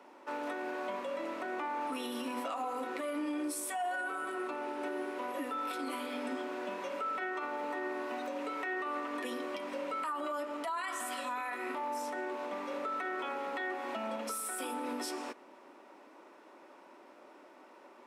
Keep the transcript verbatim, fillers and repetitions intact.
We've all been so clean, beat our dice hearts, singe.